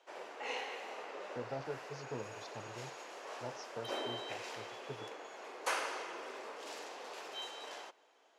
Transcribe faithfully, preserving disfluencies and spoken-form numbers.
For better physical understanding, let's first recap the pivot.